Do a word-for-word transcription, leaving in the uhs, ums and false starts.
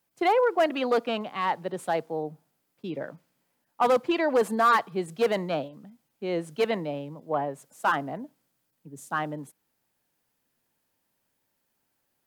Today we're going to be looking at the disciple Peter. Although Peter was not his given name, his given name was Simon. He was Simon's